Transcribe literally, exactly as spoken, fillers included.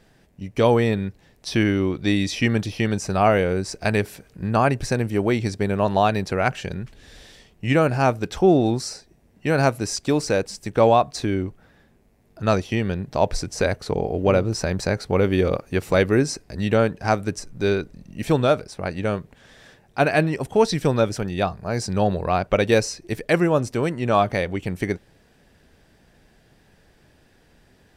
You go in to these human-to-human scenarios, and if ninety percent of your week has been an online interaction, you don't have the tools, you don't have the skill sets to go up to another human, the opposite sex or, or whatever, the same sex, whatever your, your flavor is, and you don't have the, the, you feel nervous, right? You don't, and, and of course you feel nervous when you're young, like it's normal, right? But I guess if everyone's doing, you know, okay, we can figure